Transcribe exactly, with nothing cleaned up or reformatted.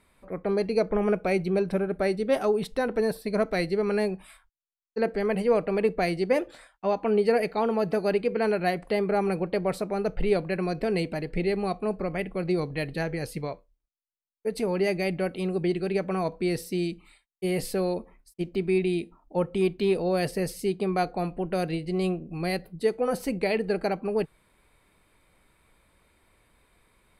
automatic आपण मैंने पाई Gmail through पाइबे आउ इंस्टांट पे शीघ्र पाइबे माने पेमेंट हो ऑटोमेटिक पाइबे आप निजर अकाउंट मध्य करके पे लाइफ टाइम मैंने गोटे वर्ष पर्यंत फ्री अपडेट नहीं पारे फ्री मुझे आपको प्रोवाइड कर दी अपडेट जहाँ भी आसो अच्छे ओडिया गाइड डॉट इन को विजिट करके आप ओपीएससी एएसओ सीटीबीडी ओटीटी ओएसएससी किंबा कंप्यूटर रीजनिंग मैथ जेकोसी गाइड दरकार आपको